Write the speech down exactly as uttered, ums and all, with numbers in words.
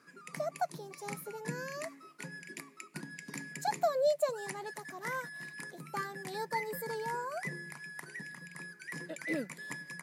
ちょっと緊張するな。ちょっとお兄ちゃんに呼ばれたから一旦ミュートにするよ。